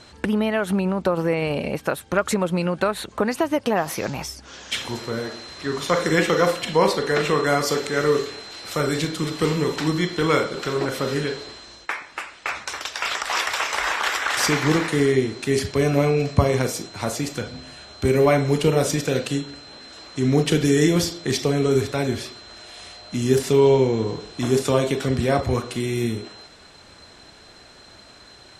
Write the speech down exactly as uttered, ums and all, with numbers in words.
primeros minutos de estos próximos minutos con estas declaraciones. Desculpa, é que eu só queria jogar futebol, só quero jogar, só quero fazer de tudo pelo meu clube e pela, pela minha família. Seguro que, que Espanha não é um país racista, pero hay muchos racistas aquí y muchos de ellos están en los estadios. Y eso, y eso hay que cambiar porque